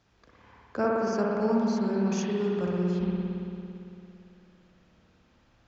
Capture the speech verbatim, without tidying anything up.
как заполнить свою машину порохи